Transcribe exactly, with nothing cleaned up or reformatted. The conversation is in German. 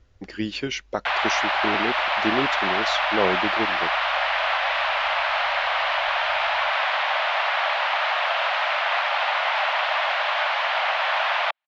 griechisch-baktrischen König Demetrios neu gegründet.